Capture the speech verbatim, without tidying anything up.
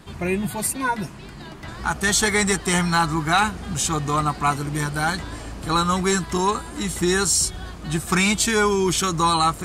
para ele não fosse nada. Até chegar em determinado lugar, no Xodó, na Praça da Liberdade, que ela não aguentou e fez de frente o Xodó lá.